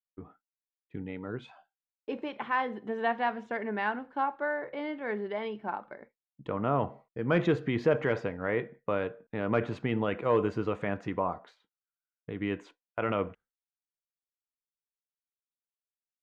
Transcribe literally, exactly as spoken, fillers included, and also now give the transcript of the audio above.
two namers. If it has, does it have to have a certain amount of copper in it, or is it any copper? Don't know. It might just be set dressing, right? But you know, it might just mean like, oh, this is a fancy box. Maybe it's, I don't know.